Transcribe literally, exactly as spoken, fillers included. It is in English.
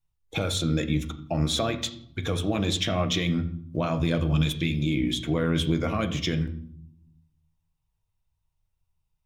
person that you've on site, because one is charging while the other one is being used. Whereas with the hydrogen,